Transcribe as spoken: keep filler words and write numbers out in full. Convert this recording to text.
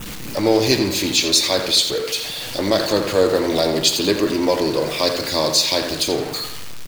A more hidden feature was HyperScript, a macro programming language deliberately modeled on HyperCard's HyperTalk.